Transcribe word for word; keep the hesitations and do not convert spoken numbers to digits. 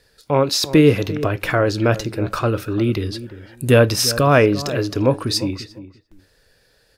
aren't spearheaded by charismatic and colourful leaders. They are disguised as democracies.